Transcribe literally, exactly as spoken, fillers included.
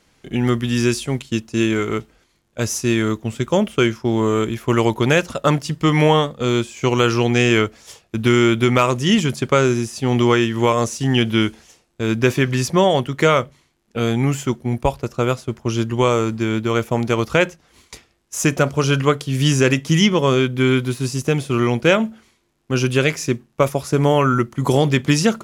une mobilisation qui était euh, assez euh, conséquente, ça, il faut, euh, il faut le reconnaître. Un petit peu moins euh, sur la journée euh, de, de mardi. Je ne sais pas si on doit y voir un signe de, euh, d'affaiblissement. En tout cas, euh, nous, ce qu'on porte à travers ce projet de loi de, de réforme des retraites, c'est un projet de loi qui vise à l'équilibre de, de ce système sur le long terme. Moi, je dirais que c'est pas forcément le plus grand des plaisirs